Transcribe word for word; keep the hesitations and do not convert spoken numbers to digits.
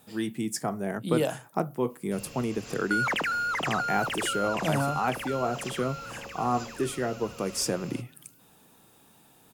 repeats come there. But yeah. I'd book, you know, twenty to thirty uh, at the show. Uh-huh. I, I feel at the show. Um, this year I booked like seventy.